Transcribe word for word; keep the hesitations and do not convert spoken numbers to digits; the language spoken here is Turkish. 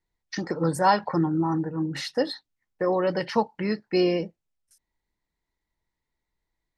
Çünkü özel konumlandırılmıştır ve orada çok büyük bir